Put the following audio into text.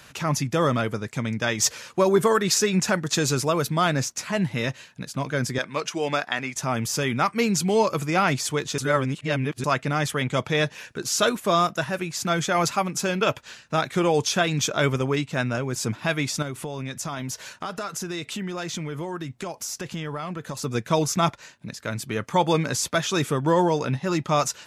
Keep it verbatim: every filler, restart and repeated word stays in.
County Durham over the coming days. Well, we've already seen temperatures as low as minus ten here, and it's not going to get much warmer anytime soon. That means more of the ice, which is like an ice rink up here, but so far the heavy snow showers haven't turned up. That could all change over the weekend, though, with some heavy snow falling at times. Add that to the accumulation we've already got sticking around because of the cold snap, and it's going to be a problem, especially for rural and hilly parts